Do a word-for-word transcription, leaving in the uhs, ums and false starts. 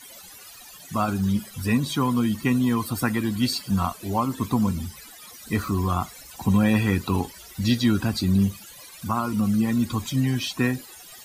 バールに全焼の生贄を捧げる儀式が終わるとともに、エフーはこの衛兵と侍従たちにバールの宮に突入して